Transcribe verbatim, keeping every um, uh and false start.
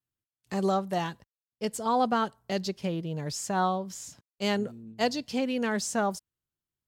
I love that. It's all about educating ourselves and mm. educating ourselves